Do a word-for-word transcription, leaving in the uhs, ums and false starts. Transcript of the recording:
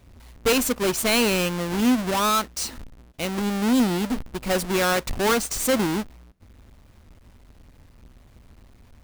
basically saying we want and we need, because we are a tourist city,